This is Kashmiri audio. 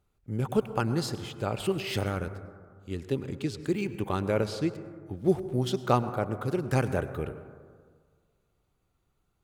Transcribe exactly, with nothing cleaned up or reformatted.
مےٚ کھوٚت پننس رشتہ دار سنٛد شرارت ییٚلہ تٔمۍ أکس غریب دکاندارس سۭتۍ وُہ پونٛسہٕ کم کرنہٕ خٲطرٕ در در کٔر۔